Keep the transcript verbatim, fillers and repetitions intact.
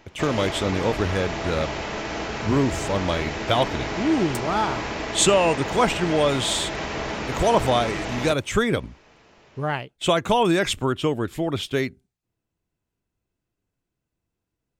termites on the overhead uh, roof on my balcony. Ooh, wow. So the question was, to qualify, you got to treat them. Right. So I called the experts over at Florida State